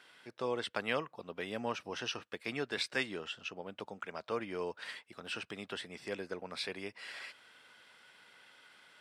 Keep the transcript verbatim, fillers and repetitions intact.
Sector español, cuando veíamos pues esos pequeños destellos en su momento con Crematorio y con esos pinitos iniciales de alguna serie,